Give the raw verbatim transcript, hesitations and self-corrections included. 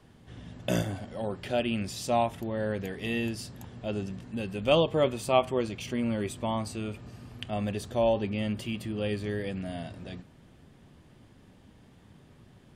or cutting software there is. Uh, the, the developer of the software is extremely responsive. Um, it is called, again, T two Laser, and the, the